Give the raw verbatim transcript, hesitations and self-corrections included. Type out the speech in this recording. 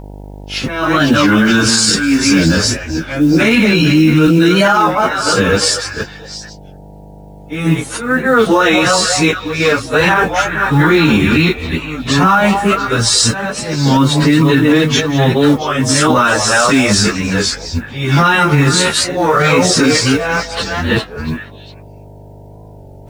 Challenger this season, and maybe even the opposite. In third place, we have Patrick Reed, tied with the second most individual points last season, behind his four aces captain.